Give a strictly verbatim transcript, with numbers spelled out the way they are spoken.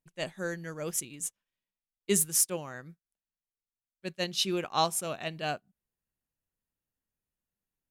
that her neuroses is the storm, but then she would also end up